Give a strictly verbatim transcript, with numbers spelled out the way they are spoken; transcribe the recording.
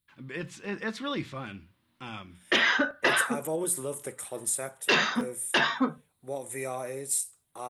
It's it, it's really fun. Um, it's, I've always loved the concept of what V R is. I,